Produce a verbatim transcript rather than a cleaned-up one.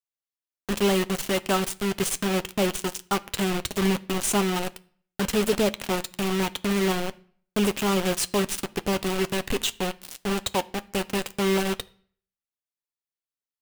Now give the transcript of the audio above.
and lay with their ghastly, discoloured faces upturned to the mocking sunlight, until the dead cart came rattling along, and the drivers hoisted the body with their pitchforks on the top of their dreadful load.